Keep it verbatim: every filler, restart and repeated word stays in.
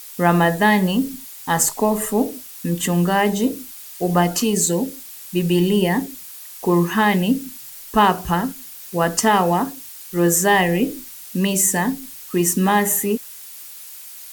Ramadhani, askofu, mchungaji, ubatizo, Biblia, Qur'ani, papa, watawa, rozari, misa, Krismasi.